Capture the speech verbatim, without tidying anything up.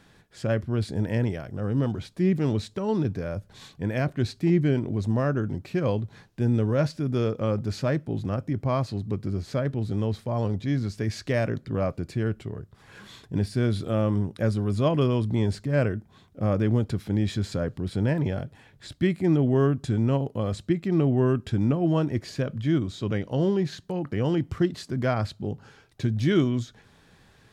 Cyprus, and Antioch. Now remember, Stephen was stoned to death, and after Stephen was martyred and killed, then the rest of the uh, disciples, not the apostles, but the disciples and those following Jesus, they scattered throughout the territory. And it says, um, as a result of those being scattered, uh, they went to Phoenicia, Cyprus, and Antioch, speaking the word to no, uh, speaking the word to no one except Jews. So they only spoke, they only preached the gospel to Jews.